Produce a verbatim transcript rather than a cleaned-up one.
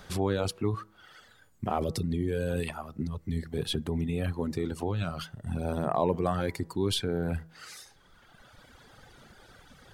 voorjaarsploeg. Maar wat er nu, uh, ja, wat, wat nu gebeurt, ze domineren gewoon het hele voorjaar. Uh, alle belangrijke koersen...